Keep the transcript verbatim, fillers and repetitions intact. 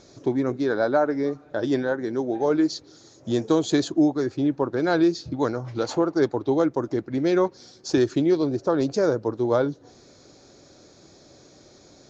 tuvieron que ir al alargue, ahí en el alargue no hubo goles, y entonces hubo que definir por penales, y bueno, la suerte de Portugal, porque primero se definió donde estaba la hinchada de Portugal,